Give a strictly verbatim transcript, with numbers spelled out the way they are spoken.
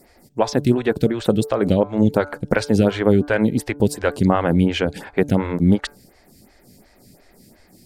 Vlastne tí ľudia, ktorí už sa dostali k albumu, tak presne zažívajú ten istý pocit, aký máme my, že je tam mix